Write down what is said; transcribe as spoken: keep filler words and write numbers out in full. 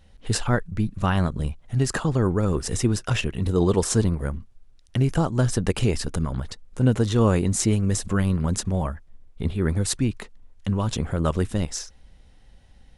His heart beat violently, and his color rose as he was ushered into the little sitting room, and he thought less of the case at the moment than of the joy in seeing Miss Vrain once more, in hearing her speak, and watching her lovely face.